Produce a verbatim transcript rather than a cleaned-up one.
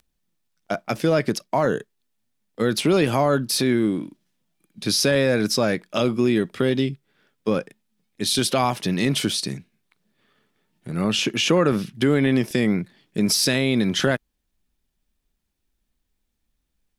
I, I feel like it's art, or it's really hard to to say that it's like ugly or pretty, but it's just often interesting. You know, sh- short of doing anything insane and trash.